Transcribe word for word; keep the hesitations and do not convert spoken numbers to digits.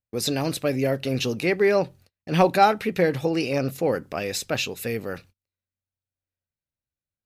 was announced by the Archangel Gabriel, and how God prepared Holy Anne for it by a special favor.